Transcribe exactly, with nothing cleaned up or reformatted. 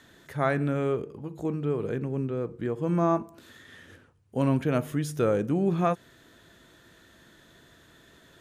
keine Rückrunde oder Hinrunde, wie auch immer. Und noch ein kleiner Freestyle. Du hast